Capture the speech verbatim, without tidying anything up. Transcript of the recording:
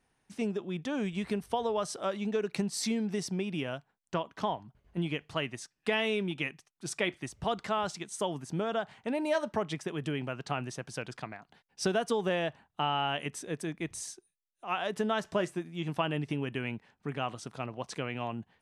Thing that we do, you can follow us. Uh, you can go to consume this media dot com and you get play this game, you get escape this podcast, you get solve this murder, and any other projects that we're doing by the time this episode has come out. So that's all there. Uh, it's it's it's uh, it's a nice place that you can find anything we're doing, regardless of kind of what's going on